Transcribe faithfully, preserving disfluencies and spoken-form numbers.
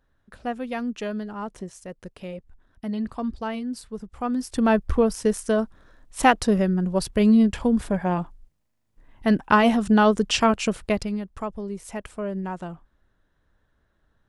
clever young German artist at the Cape, and in compliance with a promise to my poor sister, said to him and was bringing it home for her. And I have now the charge of getting it properly set for another.